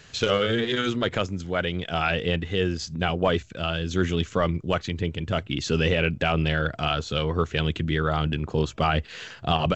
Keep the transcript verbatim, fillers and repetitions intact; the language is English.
So it was my cousin's wedding, uh, and his now wife uh, is originally from Lexington, Kentucky. So they had it down there uh, so her family could be around and close by. Uh, but